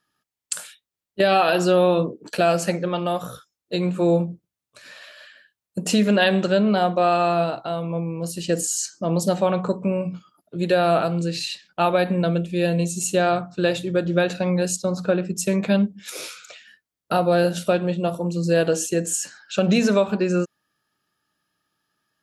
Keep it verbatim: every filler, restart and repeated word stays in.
Ja, also klar, es hängt immer noch irgendwo tief in einem drin, aber ähm, man muss sich jetzt, man muss nach vorne gucken, wieder an sich arbeiten, damit wir nächstes Jahr vielleicht über die Weltrangliste uns qualifizieren können. Aber es freut mich noch umso sehr, dass jetzt schon diese Woche diese